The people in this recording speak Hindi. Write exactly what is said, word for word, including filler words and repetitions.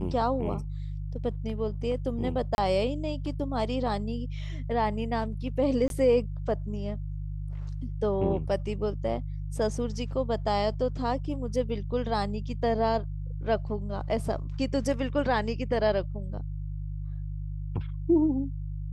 हम्म क्या हुआ? हम्म तो पत्नी बोलती है, तुमने हम्म बताया ही नहीं कि तुम्हारी रानी रानी नाम की पहले से एक पत्नी है। तो हम्म पति बोलता है, ससुर जी को बताया तो था कि मुझे बिल्कुल रानी की तरह रखूंगा, ऐसा कि तुझे बिल्कुल रानी की तरह रखूंगा।